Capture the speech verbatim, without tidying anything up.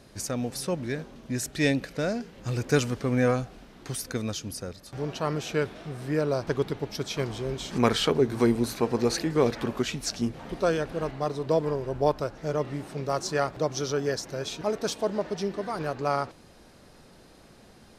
Samo w sobie jest piękne, ale też wypełnia pustkę w naszym sercu. Włączamy się w wiele tego typu przedsięwzięć. Marszałek województwa podlaskiego Artur Kosicki. Tutaj akurat bardzo dobrą robotę robi Fundacja Dobrze, że jesteś, ale też forma podziękowania dla